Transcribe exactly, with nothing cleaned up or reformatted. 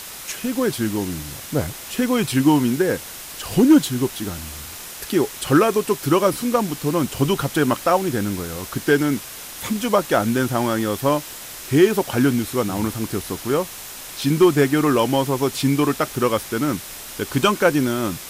최고의 즐거움입니다. 네. 최고의 즐거움인데 전혀 즐겁지가 않아요. 특히 전라도 쪽 들어간 순간부터는 저도 갑자기 막 다운이 되는 거예요. 그때는 삼 주밖에 안 된 상황이어서 계속 관련 뉴스가 나오는 상태였었고요. 진도대교를 넘어서서 진도를 딱 들어갔을 때는 그 전까지는